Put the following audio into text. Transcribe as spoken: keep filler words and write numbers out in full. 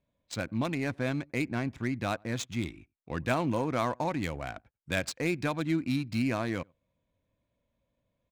It's at money f m eight nine three dot s g or download our audio app. That's A W E D I O.